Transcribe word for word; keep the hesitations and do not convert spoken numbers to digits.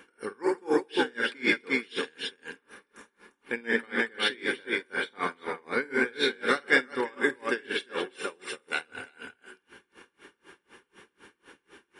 rukouksen ja kiitoksen. Ennen kaikkea siitä saamme olla yhdessä ja rakentua yhteisestä uskosta.